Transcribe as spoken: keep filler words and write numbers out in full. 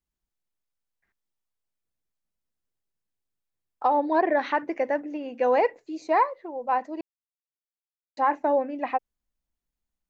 اه، مرة حد كتب لي جواب فيه شعر وبعتولي، مش عارفة هو مين اللي